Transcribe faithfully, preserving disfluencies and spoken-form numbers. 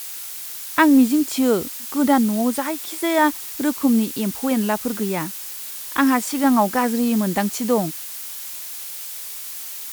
आं मिजिंथियो गोदान न'आव जायखिजाया रोखोमनि एम्फौ एनलाफोर गैया। आंहा सिगाङाव गाज्रि मोन्दांथि दं।